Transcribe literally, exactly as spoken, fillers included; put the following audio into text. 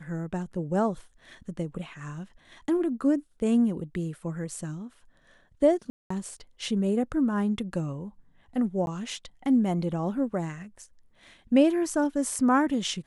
her about the wealth that they would have and what a good thing it would be for herself. Then at last she made up her mind to go, and washed and mended all her rags, made herself as smart as she